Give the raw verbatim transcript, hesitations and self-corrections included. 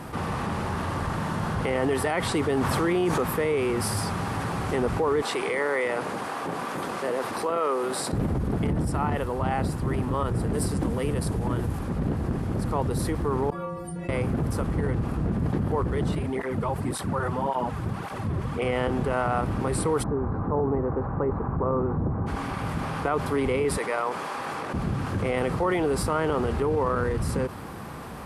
And there's actually been three buffets in the Port Richey area that have closed inside of the last three months, and this is the latest one. It's called the Super Royal Buffet. It's up here in Port Richey near Gulfview Square Mall. And uh, my sources told me that this place had closed about three days ago. And according to the sign on the door, it said